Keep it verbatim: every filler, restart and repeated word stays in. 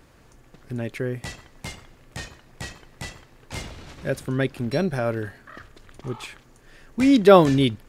The nitrate. That's for making gunpowder, which we don't need